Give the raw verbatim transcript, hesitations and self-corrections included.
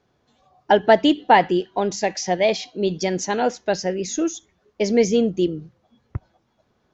El petit pati on s'accedeix mitjançant els passadissos és més íntim.